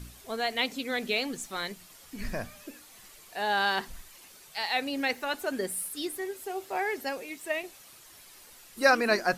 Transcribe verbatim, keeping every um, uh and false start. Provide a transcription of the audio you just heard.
Well, that nineteen-run game was fun. uh, I mean, my thoughts on the season so far, is that what you're saying? Yeah, I mean, I, I